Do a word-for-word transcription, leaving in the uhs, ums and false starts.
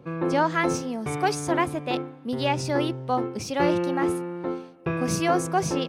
上半身を少し反らせて右足を一歩後ろへ引きます。腰を少し